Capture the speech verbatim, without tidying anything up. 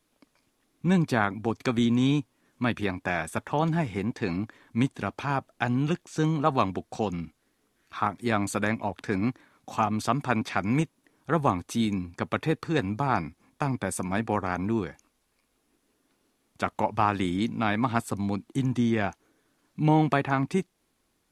เนื่องจากบทกวีนี้ไม่เพียงแต่สะท้อนให้เห็นถึงมิตรภาพอันลึกซึ้งระหว่างบุคคลหากยังแสดงออกถึงความสัมพันธ์ฉันมิตรระหว่างจีนกับประเทศเพื่อนบ้านตั้งแต่สมัยโบราณด้วยจากเกาะบาหลีในมหาสมุทรอินเดียมองไปทางทิศ